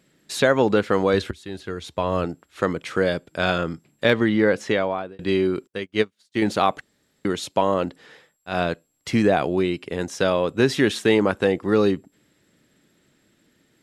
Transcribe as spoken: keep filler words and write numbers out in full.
several different ways for students to respond from a trip. Um, every year at C I Y, they do they give students the opportunity to respond uh, to that week. And so this year's theme, I think, really